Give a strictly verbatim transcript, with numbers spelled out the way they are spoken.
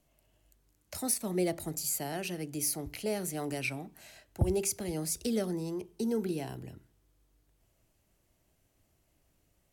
Transformez l'apprentissage avec des sons clairs et engageants pour une expérience e-learning inoubliable.